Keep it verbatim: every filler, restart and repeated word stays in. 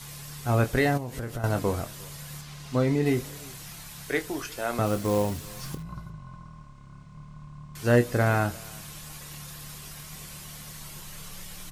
ale priamo pre Pána Boha. Moji milí, pripúšťam, alebo zajtra